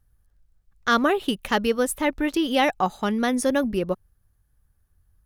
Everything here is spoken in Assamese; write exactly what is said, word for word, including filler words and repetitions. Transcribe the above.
আমাৰ শিক্ষা ব্যৱস্থাৰ প্ৰতি ইয়াৰ অসন্মানজনক ব্যৱহাৰৰ বাবে মই তীব্ৰভাৱে ক্ষুব্ধ।